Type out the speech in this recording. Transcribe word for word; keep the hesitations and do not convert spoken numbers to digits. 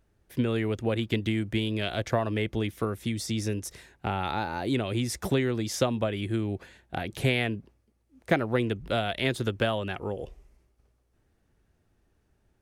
familiar with what he can do being a, a Toronto Maple Leaf for a few seasons. Uh, you know, he's clearly somebody who uh, can kind of ring the uh, answer the bell in that role.